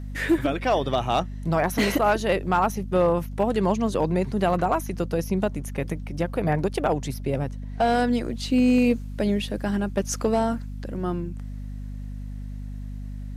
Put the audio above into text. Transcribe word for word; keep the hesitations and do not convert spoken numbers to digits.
Veľká odvaha. No ja som myslela, že mala si v, v pohode možnosť odmietnúť, ale dala si to, to je sympatické. Tak ďakujeme. A kto teba učí spievať? Uh, mne učí pani učiteľka Hana Pecková, ktorú mám